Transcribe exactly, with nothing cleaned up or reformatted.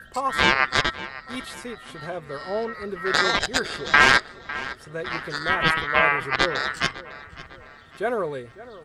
possible, each seat should have their own individual gear shift so that you can match the rider's ability. Generally,